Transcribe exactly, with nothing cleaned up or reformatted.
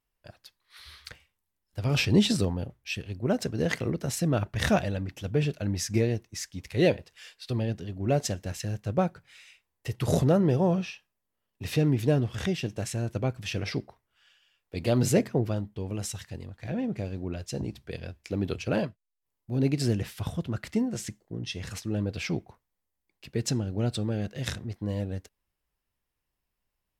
הדבר השני שזה אומר, שרגולציה בדרך כלל לא תעשה מהפכה, אלא מתלבשת על מסגרת עסקית קיימת. זאת אומרת, רגולציה על תעשיית הטבק, תתוכנן מראש, לפי המבנה הנוכחי של תעשיית הטבק ושל השוק. וגם זה כמובן טוב לשחקנים הקיימים, כי הרגולציה נתפרת למידות שלהם. בואו נגיד שזה לפחות מקטין את הסיכון שיחסלו להם את השוק. כי בעצם הרגולציה אומרת איך מתנהלת